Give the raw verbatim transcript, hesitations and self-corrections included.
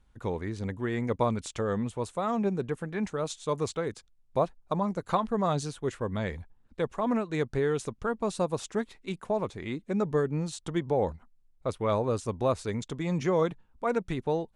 Difficulties in agreeing upon its terms was found in the different interests of the states, but among the compromises which were made, there prominently appears the purpose of a strict equality in the burdens to be borne, as well as the blessings to be enjoyed by the people